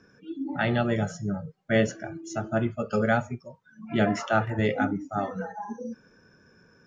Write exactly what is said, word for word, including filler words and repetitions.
Hay navegación, pesca, safari fotográfico y avistaje de avifauna.